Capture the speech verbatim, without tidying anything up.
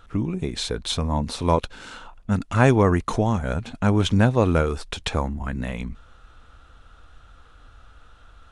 Truly, said Sir Launcelot, an I were required, I was never loath to tell my name.